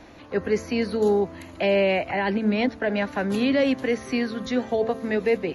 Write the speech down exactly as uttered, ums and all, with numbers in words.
Eu preciso é, alimento para minha família e preciso de roupa para o meu bebê.